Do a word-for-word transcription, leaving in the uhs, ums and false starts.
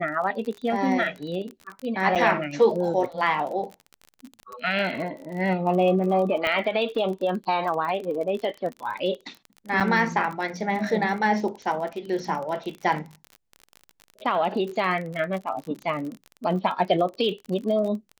นะว่า เอ๊ะ ไปเที่ใชยวที่ไหน ่ พักที่ไหน อา อะไรถยาังมไง ถูเกออ คนแล้ว อา ๆ ๆ มาเลย ๆ เดี๋ยวน้าจะได้เตรียม เตรียมแพลนเอาไว้ เดี๋ยวจะได้จด ๆ ไว้ น้าอืมา ม สาม วันใช่ไหม คือน้ามาศุกร์ เสาร์ อาทิตย์ หรือเสาร์ อาทิตย์ จันทร์? เสาร์ อาทิตย์ จันทร์ น้ามาเสาร์ อาทิตย์ จันทร์ วันเสาร์อาจจะรถติดนิดหนึ่ง